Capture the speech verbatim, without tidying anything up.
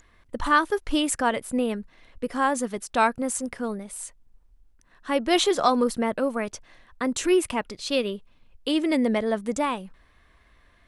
The path of peace got its name because of its darkness and coolness. How bushes almost met over it, and trees kept it shady, even in the middle of the day.